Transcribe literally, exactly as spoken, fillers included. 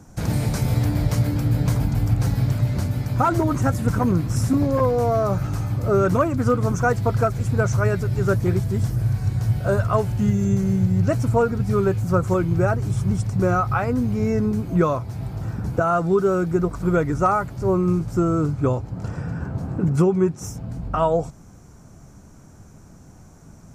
Hallo und herzlich willkommen zur äh, neuen Episode vom Schreihals Podcast. Ich bin der Schreihals und ihr seid hier richtig. Äh, auf die letzte Folge bzw. die letzten zwei Folgen werde ich nicht mehr eingehen. Ja, da wurde genug drüber gesagt und äh, ja, somit auch